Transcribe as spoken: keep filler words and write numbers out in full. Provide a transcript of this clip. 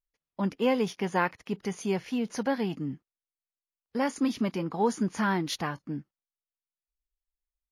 Und ehrlich gesagt gibt es hier viel zu bereden. Lass mich mit den großen Zahlen starten.